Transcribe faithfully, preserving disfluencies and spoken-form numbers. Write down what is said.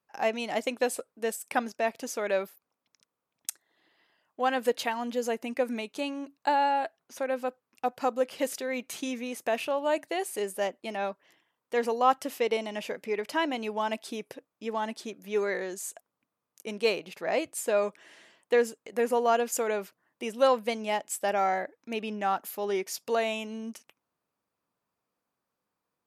I mean, I think this this comes back to sort of one of the challenges, I think, of making uh, sort of a, a public history T V special like this, is that, you know, there's a lot to fit in in a short period of time, and you want to keep you want to keep viewers engaged, right? So there's there's a lot of sort of these little vignettes that are maybe not fully explained